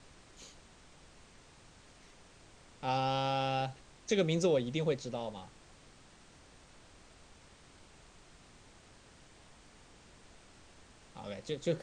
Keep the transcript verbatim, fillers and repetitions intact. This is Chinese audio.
啊、呃，这个名字我一定会知道吗？好嘞，就就